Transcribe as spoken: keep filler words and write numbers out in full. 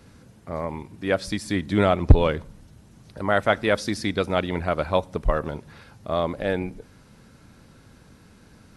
um, the F C C do not employ. As a matter of fact, the F C C does not even have a health department. Um, and